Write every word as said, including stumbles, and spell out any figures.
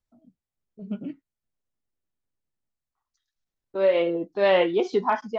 对对，也许他是这